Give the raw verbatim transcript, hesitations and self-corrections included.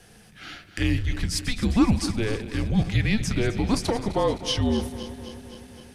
And you can speak a little to that, and we'll get into that, but let's talk about your